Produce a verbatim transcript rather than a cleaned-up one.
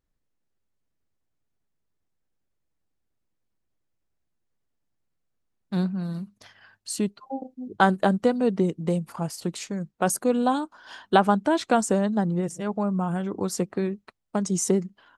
Mhm. Surtout en, en termes de- d'infrastructure. Parce que là, l'avantage quand c'est un anniversaire ou un mariage, ou c'est que quand il sait